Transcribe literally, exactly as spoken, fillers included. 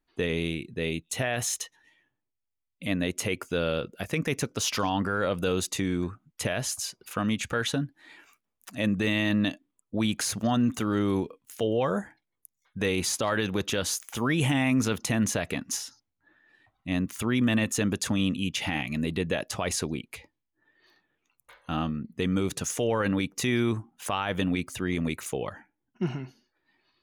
They they test, and they take the, I think they took the stronger of those two tests from each person. And then weeks one through four, they started with just three hangs of ten seconds and three minutes in between each hang. And they did that twice a week. Um, they moved to four in week two, five in week three, and week four. Mm-hmm.